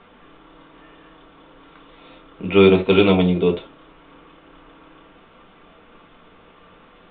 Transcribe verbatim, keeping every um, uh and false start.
джой расскажи нам анекдот